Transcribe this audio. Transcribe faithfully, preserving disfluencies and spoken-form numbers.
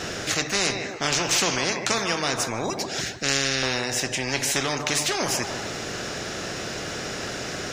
Fêter un jour chômé comme Yom Ha'atzmaut, euh, c'est une excellente question. C'est